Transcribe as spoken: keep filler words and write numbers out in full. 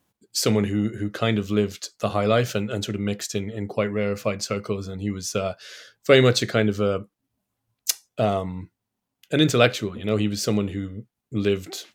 someone who who kind of lived the high life and, and sort of mixed in, in quite rarefied circles. And he was uh, very much a kind of a um, an intellectual. You know, he was someone who lived